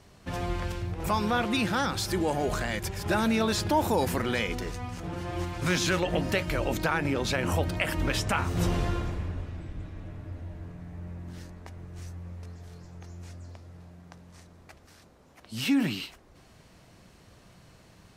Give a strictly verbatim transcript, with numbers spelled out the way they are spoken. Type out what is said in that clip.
Vanwaar die haast, uw hoogheid? Daniel is toch overleden. We zullen ontdekken of Daniel zijn god echt bestaat. Jullie...